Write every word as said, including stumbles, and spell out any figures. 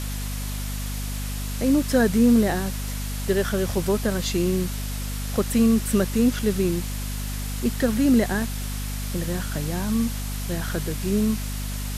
היינו צועדים לאט דרך הרחובות הראשיים, חוצים צמתים שלווים, מתקרבים לאט אל ריח הים, ריח הדגים,